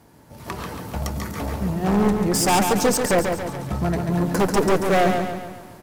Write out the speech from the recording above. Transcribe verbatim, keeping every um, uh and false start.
And your sausage is cooked. When it, when you cook it with the